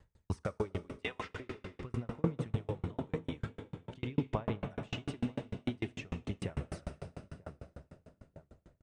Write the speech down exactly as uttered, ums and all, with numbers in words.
с какой-нибудь девушкой, познакомить у него много их. Кирилл парень общительный, и девчонки тянутся.